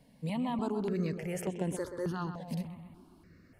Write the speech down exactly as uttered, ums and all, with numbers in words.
Сменное оборудование, кресло в концертный зал.